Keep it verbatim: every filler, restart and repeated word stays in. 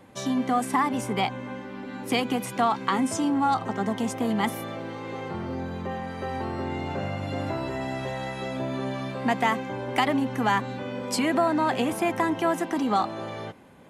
品とサービスで清潔と安心をお届けしています。またカルミックは厨房の衛生環境づくりを